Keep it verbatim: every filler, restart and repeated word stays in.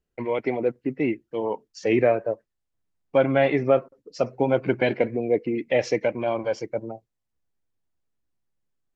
बहुत ही मदद की थी तो सही रहा था। पर मैं इस बार सबको मैं प्रिपेयर कर दूंगा कि ऐसे करना है और वैसे करना है।